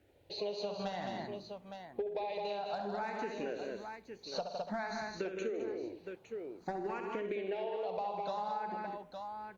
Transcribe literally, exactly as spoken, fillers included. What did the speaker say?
of man, who by their unrighteousness suppress the truth. For what can be known about God